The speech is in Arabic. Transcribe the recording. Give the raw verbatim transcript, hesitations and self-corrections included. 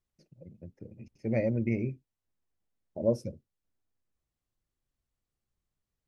انت السبع يعمل بيها ايه؟ خلاص يعني.